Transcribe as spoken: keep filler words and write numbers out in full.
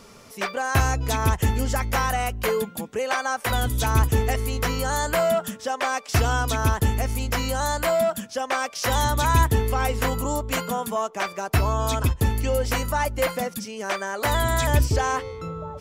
Se branca e um jacaré que eu comprei lá na França. É fim de ano, chama que chama. É fim de ano, chama que chama. Faz um grupo e convoca as gatonas, que hoje vai ter festinha na lancha.